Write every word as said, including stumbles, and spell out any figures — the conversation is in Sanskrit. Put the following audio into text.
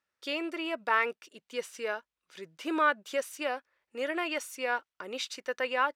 केन्द्रीयब्याङ्क् इत्यस्य वृद्धिमाध्यस्य निर्णयस्य अनिश्चिततया